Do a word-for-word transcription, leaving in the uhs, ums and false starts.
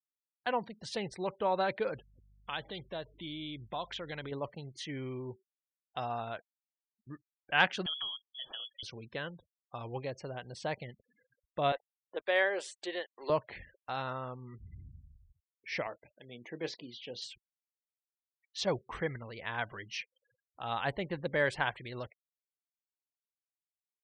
I don't think the Saints looked all that good. I think that the Bucs are going to be looking to uh, actually this weekend. Uh, we'll get to that in a second. But the Bears didn't look um, sharp. I mean, Trubisky's just so criminally average. Uh, I think that the Bears have to be looking